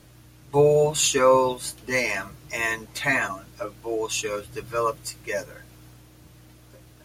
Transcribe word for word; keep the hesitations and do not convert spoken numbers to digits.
Bull Shoals Dam and town of Bull Shoals developed together.